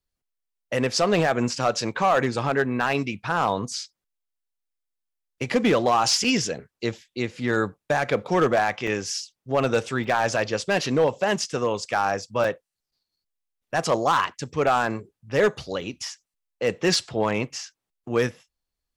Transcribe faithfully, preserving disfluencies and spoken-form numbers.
And if something happens to Hudson Card, who's one hundred ninety pounds, it could be a lost season if if your backup quarterback is one of the three guys I just mentioned. No offense to those guys, but that's a lot to put on their plate at this point with